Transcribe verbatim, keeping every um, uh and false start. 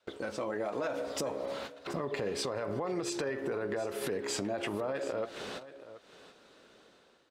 That's all we got left. So, okay, so I have one mistake that I've got to fix, and that's right up